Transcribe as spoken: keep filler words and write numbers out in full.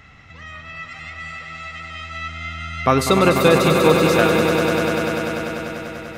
By the summer of thirteen forty-seven,